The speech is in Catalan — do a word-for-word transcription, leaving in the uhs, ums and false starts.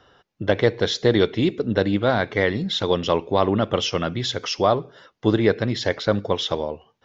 D'aquest estereotip deriva aquell segons el qual una persona bisexual podria tenir sexe amb qualsevol.